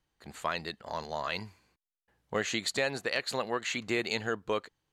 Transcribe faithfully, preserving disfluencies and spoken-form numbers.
You can find it online, where she extends the excellent work she did in her book,